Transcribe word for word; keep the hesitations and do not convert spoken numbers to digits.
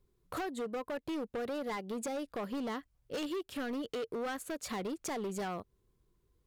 ଖ ଯୁବକଟି ଉପରେ ରାଗିଯାଇ କହିଲା, ଏହି କ୍ଷଣି ଏ ଉଆସ ଛାଡ଼ି ଚାଲିଯାଅ।